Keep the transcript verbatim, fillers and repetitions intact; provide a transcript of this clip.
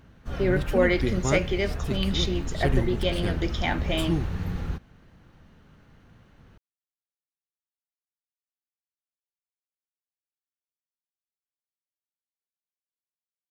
He recorded consecutive clean sheets at the beginning of the campaign.